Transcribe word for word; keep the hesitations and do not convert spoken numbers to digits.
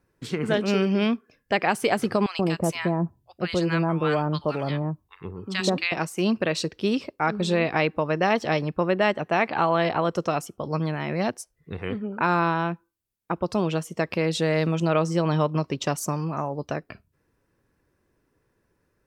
Mm-hmm. Tak asi, asi komunikácia. Komunikácia. Úplne number one, podľa mňa. Uh-huh. Ťažké asi pre všetkých, akože uh-huh. aj povedať, aj nepovedať a tak, ale, ale toto asi podľa mňa najviac. Uh-huh. A, a potom už asi také, že možno rozdielne hodnoty časom, alebo tak.